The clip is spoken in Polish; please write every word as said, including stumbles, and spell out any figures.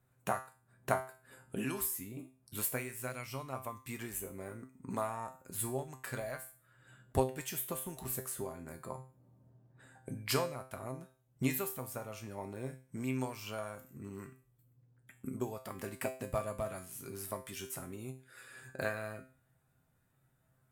Tak, tak. Lucy zostaje zarażona wampiryzmem, ma złą krew po odbyciu stosunku seksualnego. Jonathan nie został zarażony, mimo że mm, było tam delikatne barabara z, z wampirzycami. E,